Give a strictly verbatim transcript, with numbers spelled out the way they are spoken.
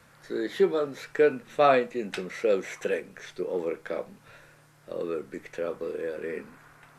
So humans can find in themselves strength to overcome our big trouble we are in.